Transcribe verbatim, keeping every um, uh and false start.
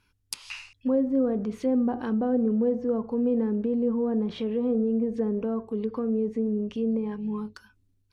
Mwezi wa Disemba ambao ni mwezi wa kumi na mbili huwa na sherehe nyingi za ndoa kuliko miezi mingine ya mwaka.